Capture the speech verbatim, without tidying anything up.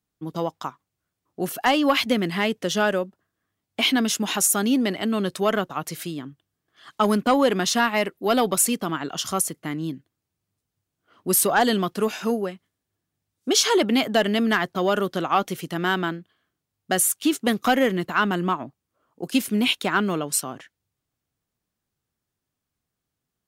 متوقع. وفي أي وحدة من هاي التجارب إحنا مش محصنين من إنه نتورط عاطفياً أو نطور مشاعر ولو بسيطة مع الأشخاص التانيين. والسؤال المطروح هو مش هل بنقدر نمنع التورط العاطفي تماماً، بس كيف بنقرر نتعامل معه وكيف بنحكي عنه لو صار.